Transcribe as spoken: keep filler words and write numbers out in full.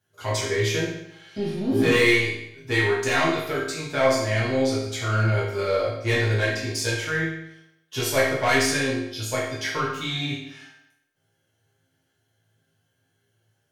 conservation. Mm-hmm. They they were down to thirteen thousand animals at the turn of the, the end of the nineteenth century. Just like the bison, just like the turkey.